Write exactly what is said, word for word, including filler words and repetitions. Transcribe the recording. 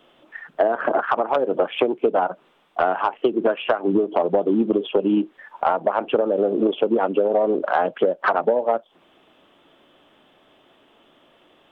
خبرهای را داشتیم که در هفته گذشته حدود طالبان ایو ولسوالی و همچنان ولسوالی همجواران که قره‌باغ است